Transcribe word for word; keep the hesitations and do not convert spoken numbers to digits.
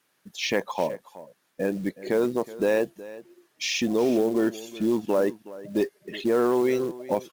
Chekhov, and because of that, she no longer feels like the heroine of